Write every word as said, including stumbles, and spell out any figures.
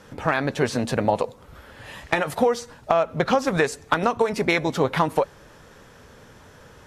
parameters into the model. And of course, uh, because of this, I'm not going to be able to account for